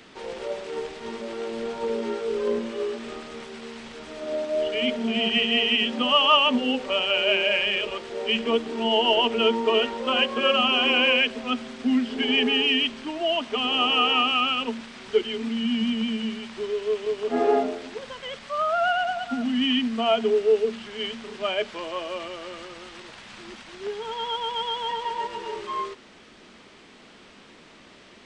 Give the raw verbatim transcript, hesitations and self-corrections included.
J'écris à mon père, et je tremble que cette lettre où j'ai mis tout mon cœur de l'irrite. Vous avez peur? Oui, Manon, j'ai très peur.